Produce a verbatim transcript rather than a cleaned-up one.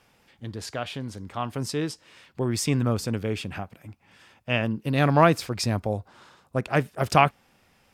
in discussions and conferences where we've seen the most innovation happening. And in animal rights, for example, like I've, I've talked